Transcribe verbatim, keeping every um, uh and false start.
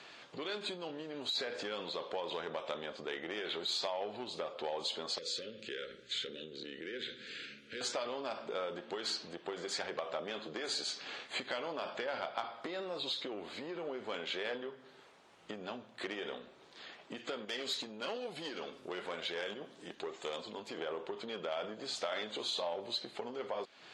Durante no mínimo sete anos após o arrebatamento da igreja, os salvos da atual dispensação, que é, chamamos de igreja, restarão na, depois, depois desse arrebatamento desses, ficarão na terra apenas os que ouviram o evangelho e não creram. E também os que não ouviram o evangelho e, portanto, não tiveram oportunidade de estar entre os salvos que foram levados.